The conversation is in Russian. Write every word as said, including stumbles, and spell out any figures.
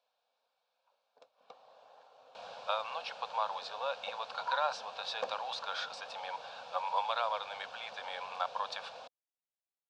Ночью подморозило, и вот как раз вот вся эта роскошь с этими мраморными плитами напротив